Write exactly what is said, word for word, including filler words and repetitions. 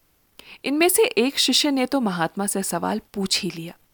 इनमें से एक शिष्य ने तो महात्मा से सवाल पूछ ही लिया।